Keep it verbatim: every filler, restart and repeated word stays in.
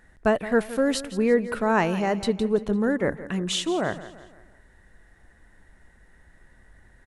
But her first weird cry had to do with the murder, I'm sure.